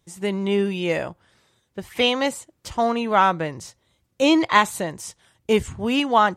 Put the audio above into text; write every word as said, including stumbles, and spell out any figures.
is the new you. The famous Tony Robbins. In essence, if we want